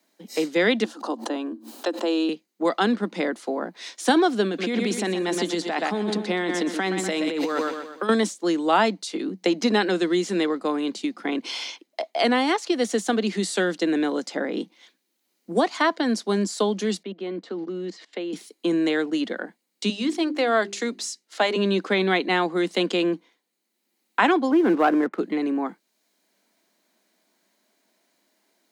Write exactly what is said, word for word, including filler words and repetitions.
a very difficult thing that they were unprepared for. Some of them appear to be sending messages back home to parents and friends saying they were earnestly lied to. They did not know the reason they were going into Ukraine. And I ask you this as somebody who served in the military. What happens when soldiers begin to lose faith in their leader? Do you think there are troops fighting in Ukraine right now who are thinking, I don't believe in Vladimir Putin anymore?